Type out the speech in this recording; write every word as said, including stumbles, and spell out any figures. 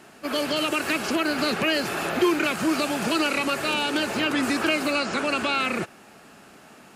Del gol ha marcat Suárez després d'un refús de Buffon a rematar a Messi al vint-i-tres de la segona part.